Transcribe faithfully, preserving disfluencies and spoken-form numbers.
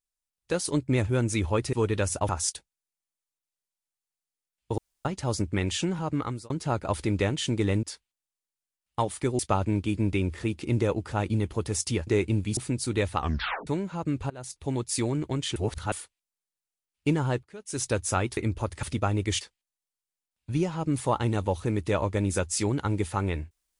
Das und mehr hören Sie heute. Wurde das erfasst. Rund dreitausend Menschen haben am Sonntag auf dem Dernschen Gelände aufgerufen, Baden gegen den Krieg in der Ukraine protestiert. In Wiesbaden zu der Veranstaltung haben Palastpromotion und Schluchtreff innerhalb kürzester Zeit im Podcast die Beine gestellt. Wir haben vor einer Woche mit der Organisation angefangen.